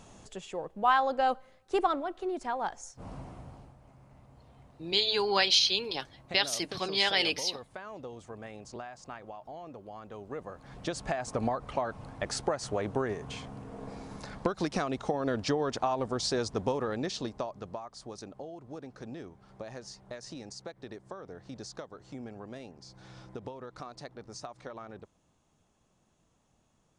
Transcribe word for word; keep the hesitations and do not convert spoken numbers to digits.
just a short while ago. Kevon, what can you tell us? Miyo Weishing perd ses premières élections. Found those remains last night while on the Wando River, just past the Mark Clark Expressway Bridge. Berkeley County Coroner George Oliver says the boater initially thought the box was an old wooden canoe, but as, as he inspected it further, he discovered human remains. The boater contacted the South Carolina Department